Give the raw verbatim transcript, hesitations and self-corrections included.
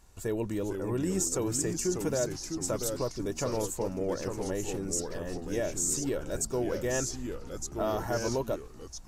They will be a released, so stay tuned for that. Subscribe to the channel for more informations, and yeah, see ya. Let's go again. Uh, have a look at